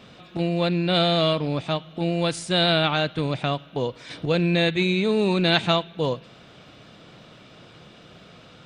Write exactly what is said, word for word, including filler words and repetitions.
والنار حق والساعة حق والنبيون حق